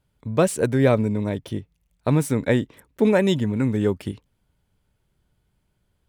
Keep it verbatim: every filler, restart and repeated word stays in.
Bus ꯑꯗꯨ ꯌꯥꯝꯅ ꯅꯨꯡꯉꯥꯏꯈꯤ ꯑꯃꯁꯨꯡ ꯑꯩ ꯄꯨꯡ ꯑꯅꯤꯒꯤ ꯃꯅꯨꯡꯗ ꯌꯧꯈꯤ꯫